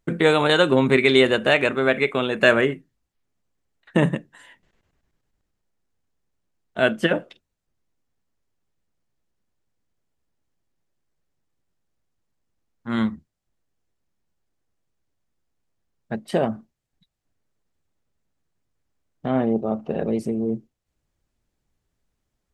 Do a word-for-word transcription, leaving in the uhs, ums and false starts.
छुट्टियों का मजा तो घूम फिर के लिया जाता है, घर पे बैठ के कौन लेता है भाई। अच्छा। हम्म। अच्छा। हाँ ये बात तो है भाई, सही है।